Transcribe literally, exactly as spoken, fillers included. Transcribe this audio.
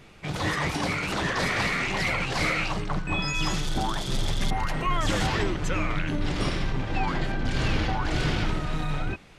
Barbecue time!